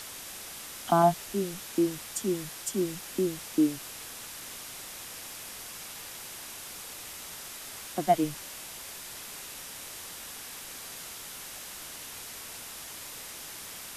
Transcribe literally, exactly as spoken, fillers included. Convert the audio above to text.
R E B T T E E. Betty.